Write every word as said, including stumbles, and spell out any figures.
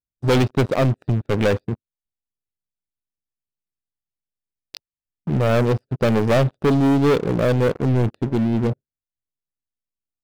Soll ich das Anziehen vergleichen? Nein, es gibt eine sanfte Lüge und eine unnötige Lüge.